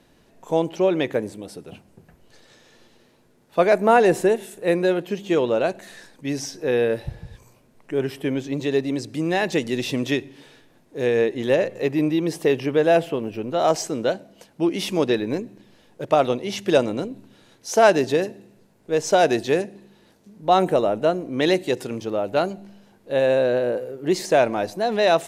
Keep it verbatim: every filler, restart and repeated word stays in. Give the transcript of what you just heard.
kontrol mekanizmasıdır. Fakat maalesef Endeavor Türkiye olarak biz e, görüştüğümüz, incelediğimiz binlerce girişimci e, ile edindiğimiz tecrübeler sonucunda aslında bu iş modelinin, pardon iş planının sadece ve sadece bankalardan, melek yatırımcılardan, e, risk sermayesinden veya